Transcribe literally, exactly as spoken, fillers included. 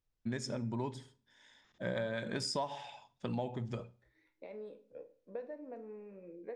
نسأل بلطف. آه، ايه الصح في الموقف ده؟ يعني بدل ما